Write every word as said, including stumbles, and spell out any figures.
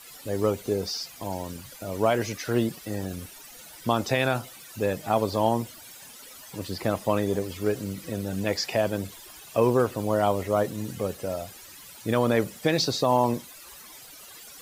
They wrote this on a writer's retreat in Montana that I was on, which is kind of funny that it was written in the next cabin over from where I was writing. But, uh, you know, when they finished the song,